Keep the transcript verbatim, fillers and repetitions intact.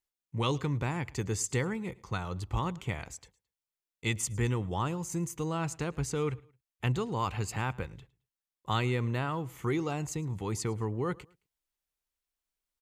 Welcome back to the Staring at Clouds podcast. It's been a while since the last episode, and a lot has happened. I am now freelancing voiceover work